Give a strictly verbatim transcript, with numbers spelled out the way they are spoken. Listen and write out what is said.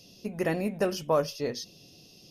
granit dels Vosges.